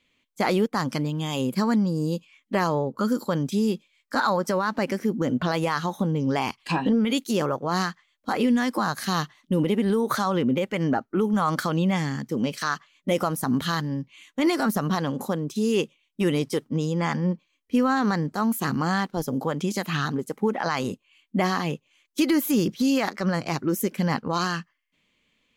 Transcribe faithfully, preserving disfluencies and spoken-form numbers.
จะอายุต่างกันยังไงถ้าวันนี้เราก็คือคนที่ก็เอาจะว่าไปก็คือเหมือนภรรยาเขาคนหนึ่งแหละมันไม่ได้เกี่ยวหรอกว่าเพราะอายุน้อยกว่าค่ะหนูไม่ได้เป็นลูกเขาหรือไม่ได้เป็นแบบลูกน้องเขานี่นาถูกไหมคะในความสัมพันธ์ไม่ในความสัมพันธ์ของคนที่อยู่ในจุดนี้นั้นพี่ว่ามันต้องสามารถพอสมควรที่จะถามหรือจะพูดอะไรได้คิดดูสิพี่อะกำลังแอบรู้สึกขนาดว่า